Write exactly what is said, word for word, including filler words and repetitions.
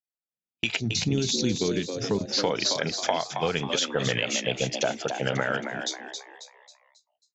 He continuously voted pro-choice and fought voting discrimination against African Americans.